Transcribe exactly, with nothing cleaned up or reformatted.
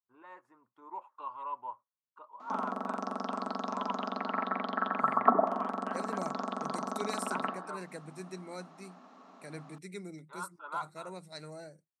لازم تروح كهربا ك... آه يا ابني ما انت بتقول يا اسطى الدكاتره اللي كانت بتدي المواد دي كانت بتيجي من يا القسم اسطى بتاع لا، كهرباء في حلوان.